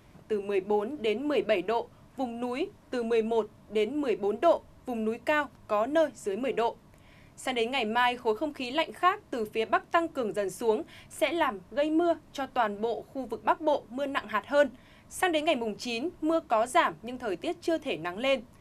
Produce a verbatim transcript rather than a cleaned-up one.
từ mười bốn đến mười bảy độ, vùng núi từ mười một đến mười bốn độ, vùng núi cao có nơi dưới mười độ. Sang đến ngày mai, khối không khí lạnh khác từ phía Bắc tăng cường dần xuống sẽ làm gây mưa cho toàn bộ khu vực Bắc Bộ, mưa nặng hạt hơn. Sang đến ngày mùng chín, mưa có giảm nhưng thời tiết chưa thể nắng lên.